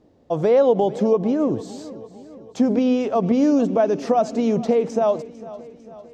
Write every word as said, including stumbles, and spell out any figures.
available to abuse, to be abused by the trustee who takes out